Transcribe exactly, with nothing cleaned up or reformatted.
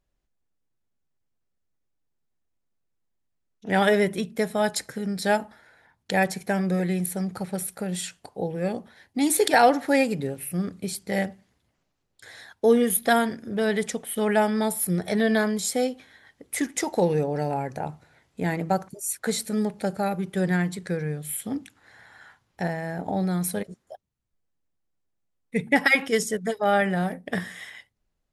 Ya evet, ilk defa çıkınca gerçekten böyle insanın kafası karışık oluyor. Neyse ki Avrupa'ya gidiyorsun işte, o yüzden böyle çok zorlanmazsın. En önemli şey, Türk çok oluyor oralarda. Yani baktın sıkıştın, mutlaka bir dönerci görüyorsun. Ee, ondan sonra herkese de varlar.